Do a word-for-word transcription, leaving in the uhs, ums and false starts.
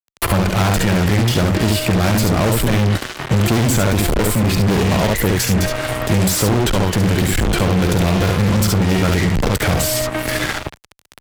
von Adrian Winkler und ich gemeinsam aufnehmen und gegenseitig veröffentlichen wir immer abwechselnd den Soul Talk, den wir geführt haben miteinander in unserem jeweiligen Podcast.